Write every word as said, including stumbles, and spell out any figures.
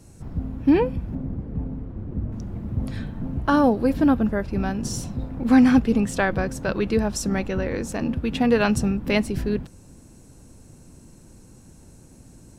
Hmm? Oh, we've been open for a few months. We're not beating Starbucks, but we do have some regulars, and we trended on some fancy food.